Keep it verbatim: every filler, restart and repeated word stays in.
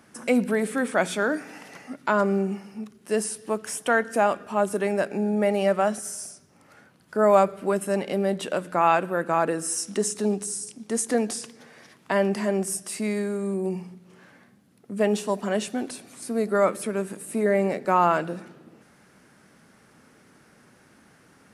A brief refresher. Um, this book starts out positing that many of us grow up with an image of God where God is distant, distant and tends to vengeful punishment. So we grow up sort of fearing God.